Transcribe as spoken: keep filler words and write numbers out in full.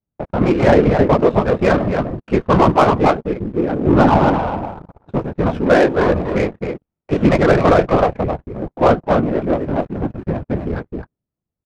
familia y hay cuatro asociaciones que forman parte de alguna asociación a su vez que, que, que tiene que ver con la exploración, cual cual